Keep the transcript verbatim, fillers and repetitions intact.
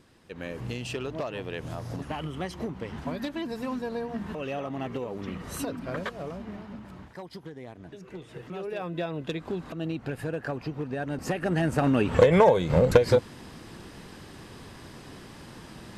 E înșelătoare vremea acum. Dar nu-s mai scumpe. Mai depinde de unde le iau. Le iau la mâna a doua unii. Sunt care le iau la cauciucuri de iarnă. Eu le am de anul trecut. Oamenii preferă cauciucuri de iarnă second hand sau noi? Păi noi, nu?